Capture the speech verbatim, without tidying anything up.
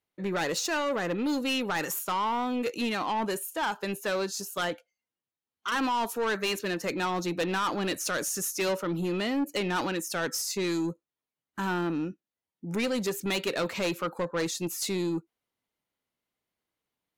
maybe write a show, write a movie, write a song, you know, all this stuff. And so it's just like, I'm all for advancement of technology, but not when it starts to steal from humans, and not when it starts to um, really just make it okay for corporations to